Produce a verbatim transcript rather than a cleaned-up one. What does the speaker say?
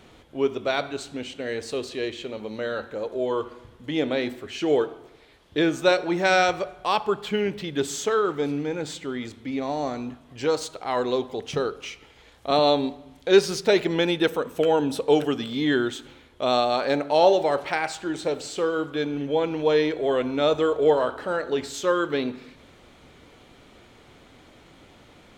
with the Baptist Missionary Association of America, or B M A for short, is that we have opportunity to serve in ministries beyond just our local church. Um, this has taken many different forms over the years, uh, and all of our pastors have served in one way or another, or are currently serving